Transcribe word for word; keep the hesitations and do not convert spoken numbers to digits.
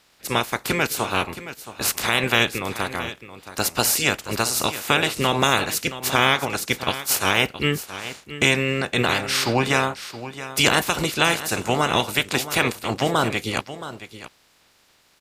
mal verkimmelt zu haben, ist kein Weltenuntergang. Das passiert und das ist auch völlig normal. Es gibt Tage und es gibt auch Zeiten in, in einem Schuljahr, die einfach nicht leicht sind, wo man auch wirklich kämpft und wo man wirklich